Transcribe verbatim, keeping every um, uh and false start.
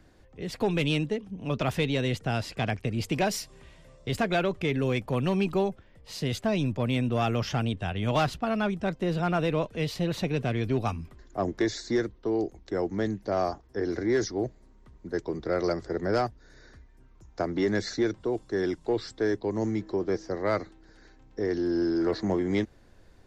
¿Es conveniente otra feria de estas características? Está claro que lo económico se está imponiendo a lo sanitario. Gaspar Navitartes Ganadero es el secretario de U G A M. Aunque es cierto que aumenta el riesgo de contraer la enfermedad, también es cierto que el coste económico de cerrar el, los movimientos